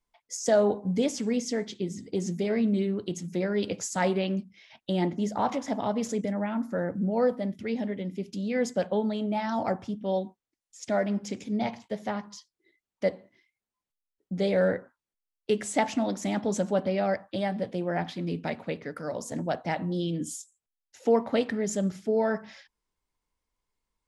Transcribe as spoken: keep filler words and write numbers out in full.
So this research is, is very new, it's very exciting, and these objects have obviously been around for more than three hundred fifty years, but only now are people starting to connect the fact that they're exceptional examples of what they are and that they were actually made by Quaker girls and what that means for Quakerism, for